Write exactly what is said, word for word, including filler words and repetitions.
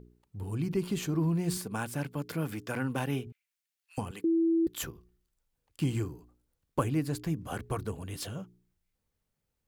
भोलिदेखि सुरु हुने समाचारपत्र वितरणबारे म अलिक छु। के यो पहिले जस्तै भरपर्दो हुनेछ?